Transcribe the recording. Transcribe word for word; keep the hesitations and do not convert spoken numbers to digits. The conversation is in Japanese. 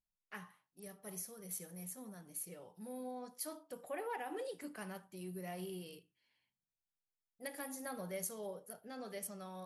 あ、やっぱりそうですよね。そうなんですよ。もう、ちょっとこれはラム肉かなっていうぐらいな感じなので、そう、ざなので、その、